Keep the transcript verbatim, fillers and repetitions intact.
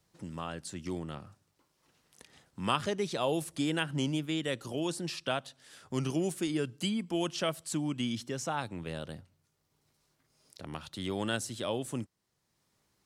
Mal zu Jona: Mache dich auf, geh nach Ninive, der großen Stadt, und rufe ihr die Botschaft zu, die ich dir sagen werde. Da machte Jona sich auf und